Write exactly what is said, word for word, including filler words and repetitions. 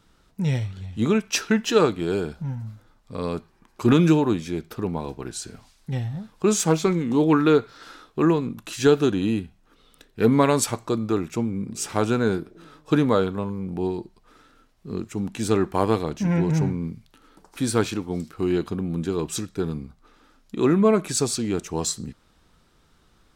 예, 예. 이걸 철저하게 음. 어, 근원적으로 이제 틀어막아 버렸어요. 예. 그래서 사실상 요 근래 언론 기자들이 웬만한 사건들 좀 사전에 허리마이는 뭐 좀 어, 기사를 받아가지고 음. 좀 피사실 공표에 그런 문제가 없을 때는 얼마나 기사 쓰기가 좋았습니까?